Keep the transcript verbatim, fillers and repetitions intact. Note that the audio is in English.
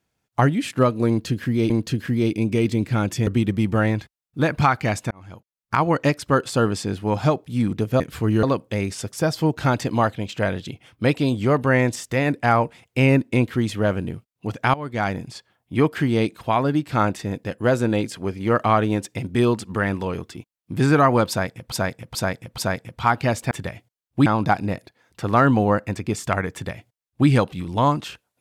Are you struggling to create to create engaging content for B two B brand? Let Podcast Town help. Our expert services will help you develop for your develop a successful content marketing strategy, making your brand stand out and increase revenue. With our guidance, you'll create quality content that resonates with your audience and builds brand loyalty. Visit our website at site at site at site at podcast town today. we town dot net to learn more and to get started today. We help you launch,